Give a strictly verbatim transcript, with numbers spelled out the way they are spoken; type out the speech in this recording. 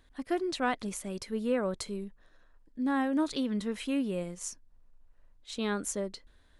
I couldn't rightly say to a year or two. No, not even to a few years. She answered,